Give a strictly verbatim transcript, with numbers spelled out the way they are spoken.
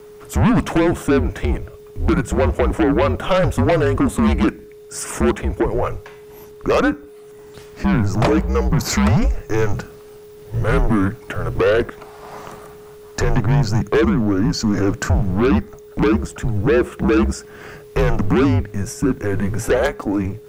So we were twelve seventeen, but it's one point four one times the one angle, so we get fourteen point one. Got it? Here's leg number three, and remember, turn it back ten degrees the other way, so we have two right legs, two left legs, and the blade is set at exactly